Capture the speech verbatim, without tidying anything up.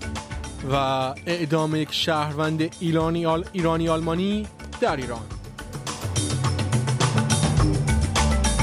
و اعدام یک شهروند ایرانی آل ایرانی آلمانی در ایران.